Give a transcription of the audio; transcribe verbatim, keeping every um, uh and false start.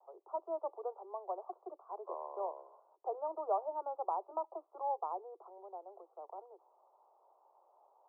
저희 타지에서 보던 전망과는 확실히 다르겠죠. 어. 백령도 여행하면서 마지막 코스로 많이 방문하는 곳이라고 합니다.